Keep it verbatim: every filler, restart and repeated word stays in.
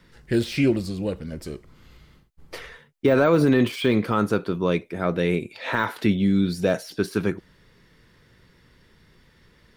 His shield is his weapon. That's it. Yeah, that was an interesting concept of like how they have to use that specific